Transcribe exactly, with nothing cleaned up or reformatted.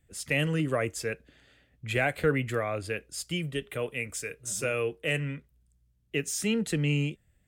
Stan Lee writes it. Jack Kirby draws it. Steve Ditko inks it. Mm-hmm. So, and it seemed to me